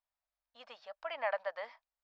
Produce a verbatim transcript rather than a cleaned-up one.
இது எப்படி நடந்தது?